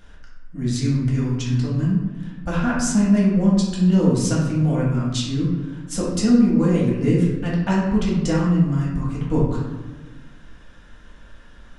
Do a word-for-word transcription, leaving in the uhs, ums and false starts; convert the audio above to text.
resumed the old gentleman. "Perhaps I may want to know something more about you, so tell me where you live and I'll put it down in my pocket book."